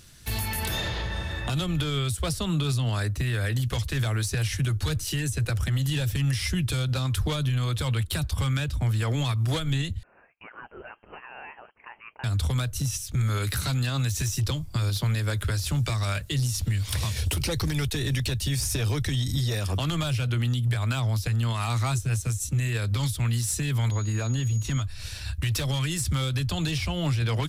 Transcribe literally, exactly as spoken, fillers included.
Un homme de soixante-deux ans a été héliporté vers le C H U de Poitiers. Cet après-midi, il a fait une chute d'un toit d'une hauteur de quatre mètres environ à Boismé. Un traumatisme crânien nécessitant son évacuation par Héli-SMUR. Toute la communauté éducative s'est recueillie hier. En hommage à Dominique Bernard, enseignant à Arras, assassiné dans son lycée vendredi dernier, victime du terrorisme. Des temps d'échange et de